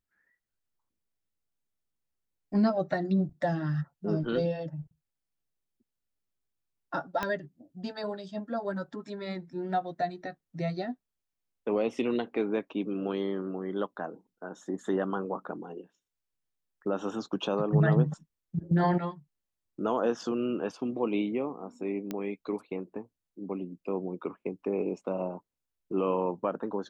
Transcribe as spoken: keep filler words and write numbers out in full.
Una botanita, a Ujú. ver. A, a ver, dime un ejemplo. Bueno, tú dime una botanita de allá. Te voy a decir una que es de aquí muy, muy local. Así se llaman guacamayas. ¿Las has escuchado alguna vez? No, no. No, es un, es un bolillo así muy crujiente, un bolillito muy crujiente, está, lo parten como si